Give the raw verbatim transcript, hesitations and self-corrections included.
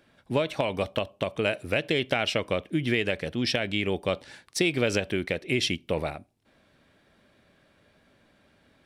Vagy hallgattattak le vetélytársakat, ügyvédeket, újságírókat, cégvezetőket és így tovább.